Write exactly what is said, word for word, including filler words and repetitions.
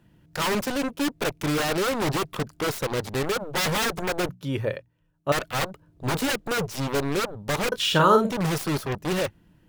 Counselling की प्रक्रिया ने मुझे खुद को समझने में बहुत मदद की है और अब मुझे अपने जीवन में बहुत शांति महसूस होती है।